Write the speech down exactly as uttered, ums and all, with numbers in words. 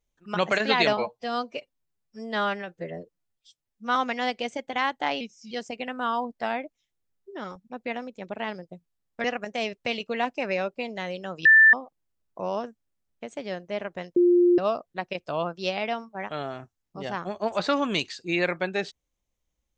Ma- No perdes tu Claro, tiempo. tengo que... No, no, pero más o menos de qué se trata y si yo sé que no me va a gustar, no, no pierdo mi tiempo realmente. Pero de repente hay películas que veo que nadie no vio o qué sé yo, de repente veo las que todos vieron, ¿verdad? Ah, O ya. sea, O- o- Eso es un mix. Y de repente